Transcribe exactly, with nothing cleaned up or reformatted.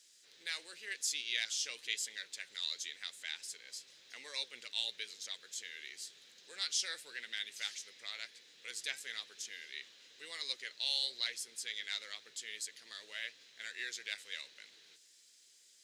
Now, we're here at C E S showcasing our technology and how fast it is, and we're open to all business opportunities. We're not sure if we're going to manufacture the product, but it's definitely an opportunity. We want to look at all licensing and other opportunities that come our way, and our ears are definitely open.